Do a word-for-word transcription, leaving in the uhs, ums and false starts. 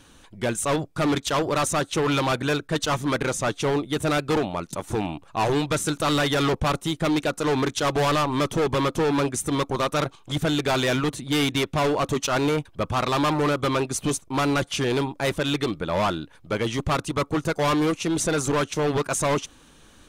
ገልጸው ከምርጫው ራሳቸውን ለማግለል ከጫፍ መድረሳቸውን የተናገሩም አልጠፉም። አሁን በስልጣን ላይ ያለው ፓርቲ ከሚቀጥለው ምርጫ በኋላ መቶ በመቶ መንግስት መቆጣጠር ይፈልጋል ያሉት የኢዴፓው አቶ ጫኔ በፓርላማም ሆነ በመንግስት ውስጥ ማናችንም አይፈልግም ብለዋል። በገዢው ፓርቲ በኩል ተቃዋሚዎች የሚሰነዝሯቸው ወቀሳዎች